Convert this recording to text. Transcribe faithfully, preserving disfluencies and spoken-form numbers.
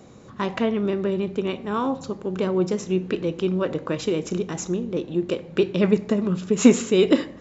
I can't remember anything right now, so probably I will just repeat again what the question actually ask me that you get paid every time a phrase is said